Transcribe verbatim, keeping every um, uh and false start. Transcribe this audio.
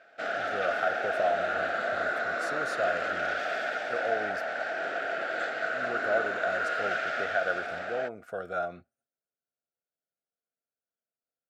the high profile men who commit suicide, you know, they're always regarded as, oh, but they had everything going for them.